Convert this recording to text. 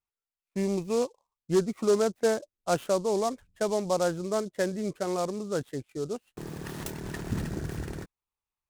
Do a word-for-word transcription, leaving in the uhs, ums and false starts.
Suyumuzu yedi kilometre aşağıda olan Keban Barajı'ndan kendi imkanlarımızla çekiyoruz.